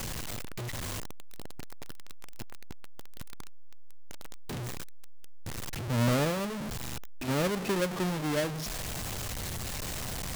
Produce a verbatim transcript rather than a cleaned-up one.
No, no, porque la comunidad